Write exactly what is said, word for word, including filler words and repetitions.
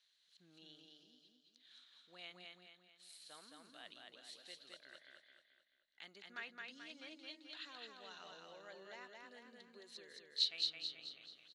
me when, when somebody was fiddler. And it and might, it might be an Indian powwow or a Lapland wizard changing.